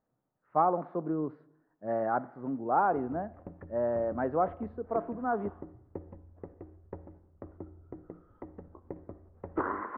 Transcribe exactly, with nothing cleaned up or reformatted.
falam sobre os é, hábitos ongulares, né? É, mas eu acho que isso é para tudo na vida.